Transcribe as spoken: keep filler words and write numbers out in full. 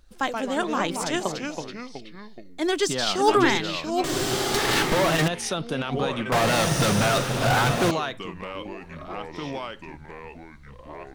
fight, fight for their lives too. too. And they're just yeah, children. They're just children. Well, and that's something I'm glad you brought up about. I feel like I feel like